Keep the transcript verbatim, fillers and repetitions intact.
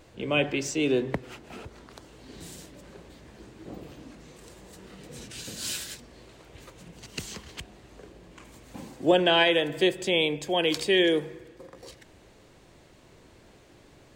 You might be seated. One night in fifteen twenty-two,